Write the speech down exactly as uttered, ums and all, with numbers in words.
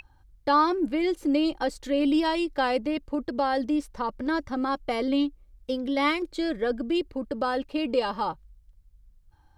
टाम विल्स ने आस्ट्रेलियाई कायदे फुटबाल दी स्थापना थमां पैह्‌लें इंग्लैंड च रग्बी फुटबाल खेढेआ हा।